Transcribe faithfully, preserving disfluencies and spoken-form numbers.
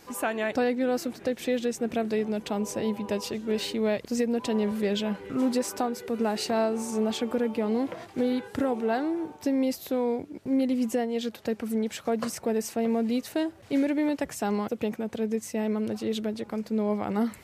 pisania. To, jak wiele osób tutaj przyjeżdża, jest naprawdę jednoczące i widać jakby siłę, to zjednoczenie w wierze. Ludzie stąd, z Podlasia, z naszego regionu, mieli problem w tym miejscu, mieli widzenie, że tutaj powinni przychodzić, składać swoje modlitwy i my robimy tak samo. To piękna tradycja i mam nadzieję, że będzie kontynuowana.